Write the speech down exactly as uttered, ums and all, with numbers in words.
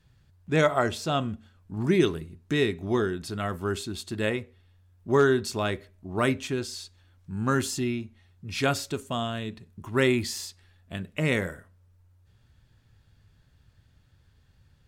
There are some really big words in our verses today. Words like righteous, mercy, justified, grace, and heir.